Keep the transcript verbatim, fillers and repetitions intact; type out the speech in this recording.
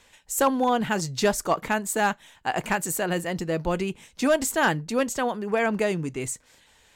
Someone has just got cancer. A cancer cell has entered their body. Do you understand? Do you understand what, where I'm going with this?